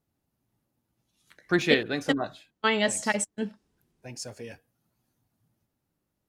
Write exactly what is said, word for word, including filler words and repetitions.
Appreciate it. Thanks so much. Joining us, Tyson. Thanks, Sophia.